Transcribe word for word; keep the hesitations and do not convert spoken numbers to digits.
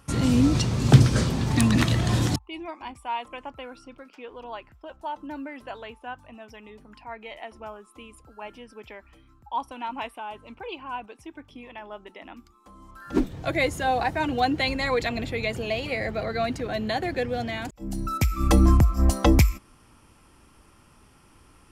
I'm gonna get them. These weren't my size, but I thought they were super cute little like flip-flop numbers that lace up, and those are new from Target, as well as these wedges, which are also not my size and pretty high, but super cute, and I love the denim. Okay, so I found one thing there, which I'm gonna show you guys later, but we're going to another Goodwill now.